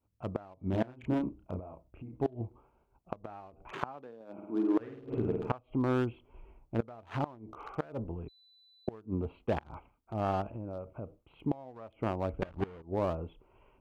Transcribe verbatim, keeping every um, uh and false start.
about management, about people, about how to relate to the customers, and about how incredibly important the staff uh, in a, a small restaurant like that really was.